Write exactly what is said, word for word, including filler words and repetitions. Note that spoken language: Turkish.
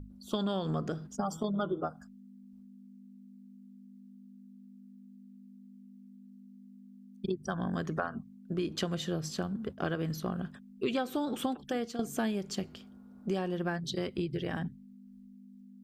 Sonu olmadı. Sen sonuna bir bak. İyi tamam hadi ben bir çamaşır asacağım. Bir ara beni sonra. Ya son son kutuya çalışsan yetecek. Diğerleri bence iyidir yani.